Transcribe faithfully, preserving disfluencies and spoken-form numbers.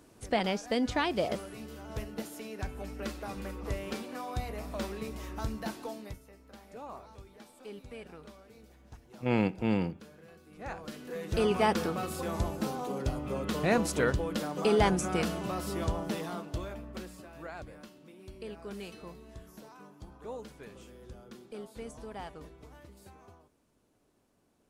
Spanish, then try this. Dog. El perro. Mm, mm. Cat. El gato. Hamster. El hámster. Rabbit. El conejo. Goldfish. El pez dorado.